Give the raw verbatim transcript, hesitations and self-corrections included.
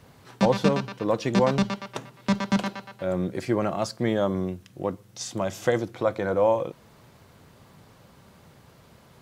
Also, the Logic one. Um, if you want to ask me um, what's my favorite plugin at all,